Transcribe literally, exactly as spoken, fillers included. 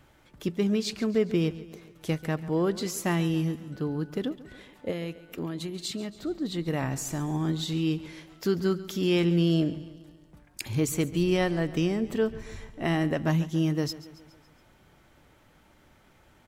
que permite que um bebê que acabou de sair do útero, é, onde ele tinha tudo de graça, onde tudo que ele recebia lá dentro é, da barriguinha da